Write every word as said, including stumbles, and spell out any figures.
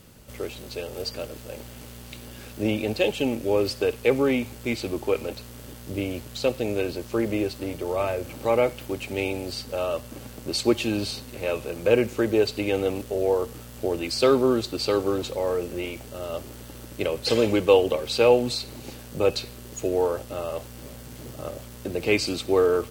electricians in and this kind of thing. The intention was that every piece of equipment be something that is a FreeBSD derived product, which means uh, the switches have embedded FreeBSD in them, or for the servers, the servers are the uh, you know something we build ourselves. But for uh, uh, in the cases where